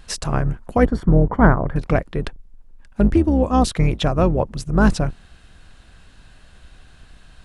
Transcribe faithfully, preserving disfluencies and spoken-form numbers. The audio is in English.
This time quite a small crowd had collected, and people were asking each other what was the matter.